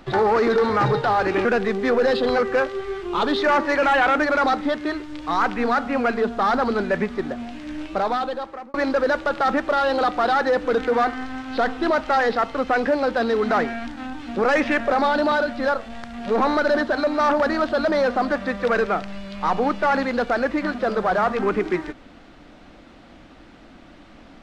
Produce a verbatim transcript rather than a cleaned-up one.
പോയിടും അബൂ താലിബിന്റെ ദിവ്യ ഉപദേശങ്ങൾക്ക് അവിശ്വാസികളായ അറബികളുടെ മധ്യത്തിൽ ആദ്യമാദ്യം വലിയ സ്ഥാനമൊന്നും ലഭിച്ചില്ല. പ്രവാചക പ്രഭുവിന്റെ വിലപ്പെട്ട അഭിപ്രായങ്ങളെ പരാജയപ്പെടുത്തുവാൻ ശക്തിമത്തായ ശത്രു സംഘങ്ങൾ തന്നെ ഉണ്ടായി. ഖുറൈശി പ്രമാണിമാരിൽ ചിലർ മുഹമ്മദ് നബി സല്ലല്ലാഹു അലൈഹി വസല്ലമയെ സംരക്ഷിച്ചു വരുന്ന അബൂ താലിബിന്റെ സന്നിധിയിൽ ചെന്ന് പരാതി ബോധിപ്പിച്ചു.